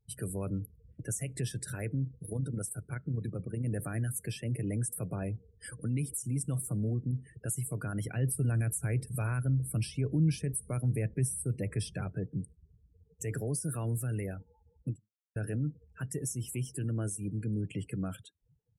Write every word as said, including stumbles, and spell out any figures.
geworden. Das hektische Treiben rund um das Verpacken und Überbringen der Weihnachtsgeschenke längst vorbei. Und nichts ließ noch vermuten, dass sich vor gar nicht allzu langer Zeit Waren von schier unschätzbarem Wert bis zur Decke stapelten. Der große Raum war leer und darin hatte es sich Wichtel Nummer sieben gemütlich gemacht.